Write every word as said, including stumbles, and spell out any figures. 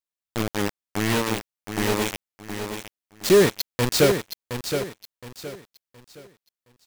really, really, really serious. And so, and so, and so, and so.